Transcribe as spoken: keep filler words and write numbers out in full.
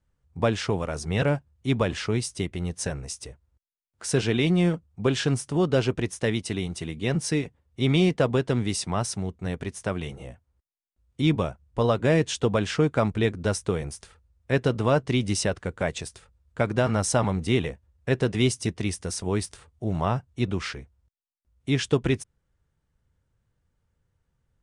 большого размера и большой степени ценности. К сожалению, большинство даже представителей интеллигенции имеет об этом весьма смутное представление. Ибо полагает, что большой комплект достоинств – это два-три десятка качеств, когда на самом деле это двести-триста свойств ума и души. И что представитель